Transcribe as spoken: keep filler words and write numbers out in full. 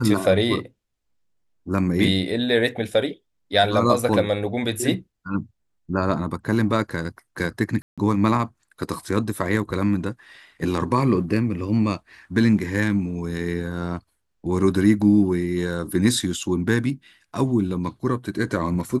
في لا ب- الفريق لما ايه؟ بيقل رتم الفريق، يعني لا لما لا قصدك خالص. لما النجوم بتزيد. أنا- لا لا انا بتكلم بقى ك كتكنيك جوه الملعب، كتغطيات دفاعيه وكلام من ده. الاربعه اللي قدام اللي هم بيلينجهام و ورودريجو وفينيسيوس ومبابي، اول لما الكره بتتقطع المفروض